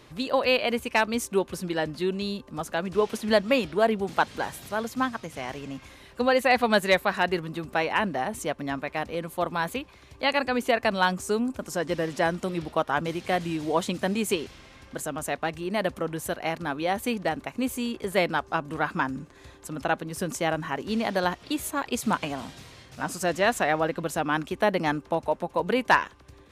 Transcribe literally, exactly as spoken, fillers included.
V O A edisi Kamis dua puluh sembilan Juni, maksud kami dua puluh sembilan Mei dua ribu empat belas. Terlalu semangat nih saya hari ini. Kembali saya Eva Mazrieva hadir menjumpai Anda, siap menyampaikan informasi yang akan kami siarkan langsung tentu saja dari jantung ibu kota Amerika di Washington D C. Bersama saya pagi ini ada produser Erna Wiasih dan teknisi Zainab Abdurrahman. Sementara penyusun siaran hari ini adalah Isa Ismail. Langsung saja saya awali kebersamaan kita dengan pokok-pokok berita.